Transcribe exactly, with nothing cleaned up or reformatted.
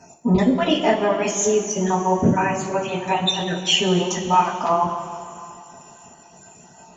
Nobody ever received the Nobel Prize for the invention of chewing tobacco.